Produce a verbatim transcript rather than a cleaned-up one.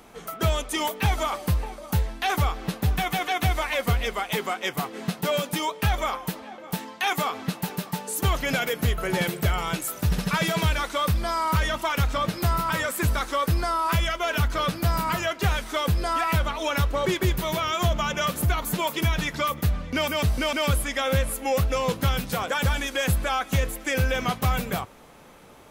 Don't you ever, ever, ever, ever, ever, ever, ever, ever, don't you ever, ever smoking at the people them dance. Are your mother club? No. Are your father club? No. Are your sister club? No. Are your brother club? No. Are your girl club? No. You ever own a pub? People want overdub, stop smoking at the club. No, no, no, no cigarette smoke, no ganja. Than the best talk yet still them a panda.